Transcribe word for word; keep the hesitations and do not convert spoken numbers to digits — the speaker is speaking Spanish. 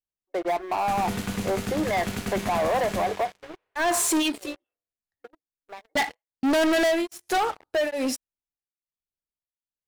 se llama el cine, Pecadores o algo así. Ah, sí, sí. La, no, no la he visto, pero he visto